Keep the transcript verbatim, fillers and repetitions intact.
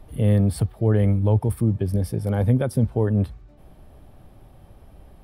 in supporting local food businesses, and I think that's important